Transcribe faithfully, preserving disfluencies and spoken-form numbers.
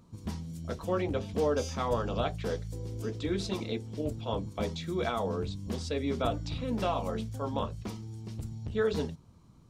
According to Florida Power and Electric, reducing a pool pump by two hours will save you about ten dollars per month. Here's an